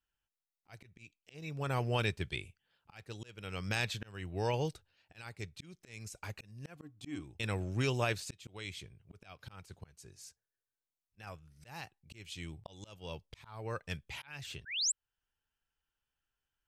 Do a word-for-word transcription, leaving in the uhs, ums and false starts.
I could be anyone I wanted to be. I could live in an imaginary world, and I could do things I could never do in a real-life situation without consequences. Now that gives you a level of power and passion